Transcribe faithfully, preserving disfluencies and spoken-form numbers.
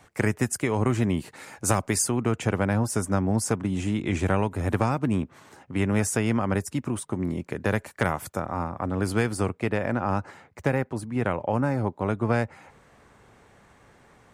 kriticky ohrožených zápisů do červeného seznamu se blíží i žralok hedvábný. Věnuje se jim americký průzkumník Derek Kraft a analyzuje vzorky D N A, které pozbíral on a jeho kolegové